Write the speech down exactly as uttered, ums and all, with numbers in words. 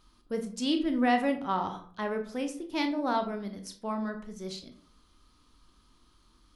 With deep and reverent awe, I replaced the candelabrum in its former position.